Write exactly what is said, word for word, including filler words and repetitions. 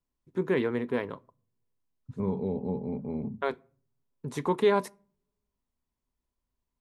いっぷんくらい読めるくらいの。おうおうおうおうおう。自己啓発